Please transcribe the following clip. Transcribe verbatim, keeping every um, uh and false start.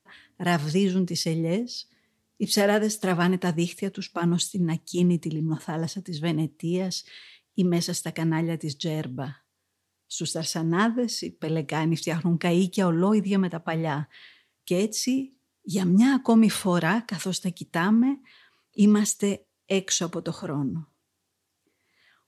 ραβδίζουν τις ελιές, οι ψαράδες τραβάνε τα δίχτυα τους πάνω στην ακίνητη λιμνοθάλασσα της Βενετίας ή μέσα στα κανάλια της Τζέρμπα. Στους ταρσανάδες οι πελεγκάνοι φτιάχνουν καΐκια ολόιδια με τα παλιά και έτσι για μια ακόμη φορά καθώς τα κοιτάμε είμαστε έξω από το χρόνο.